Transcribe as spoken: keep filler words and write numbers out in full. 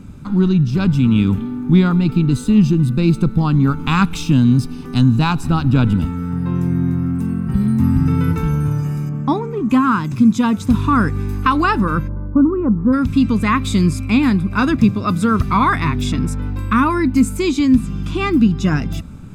really judging you. We are making decisions based upon your actions, and that's not judgment. Only God can judge the heart. However, when we observe people's actions and other people observe our actions, our decisions can be judged.